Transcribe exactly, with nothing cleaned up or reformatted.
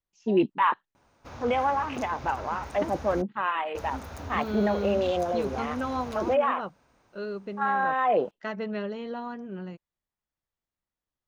ชีวิตแบบ เขาเรียกว่าไรอะ แบบว่าไปผจญภัย แบบหาอืม กินเอาเอง อะไรอยอยู่่างเงขี้้าย งนอกเเรนาาก็อยาก็แก บบ เออ เป็ในชแมวแบบ ่ กลายเป็นแมวเร่ร่อน อะไร